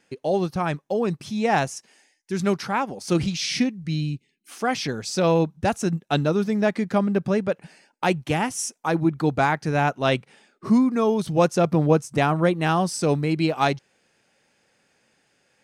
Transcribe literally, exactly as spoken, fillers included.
all the time. Oh, and P S, there's no travel. So he should be fresher. So that's an, another thing that could come into play. But I guess I would go back to that. Like, who knows what's up and what's down right now? So maybe I